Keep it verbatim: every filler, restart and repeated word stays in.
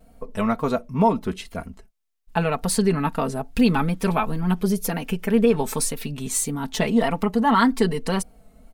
È una cosa molto eccitante. Allora, posso dire una cosa? Prima mi trovavo in una posizione che credevo fosse fighissima, cioè io ero proprio davanti e ho detto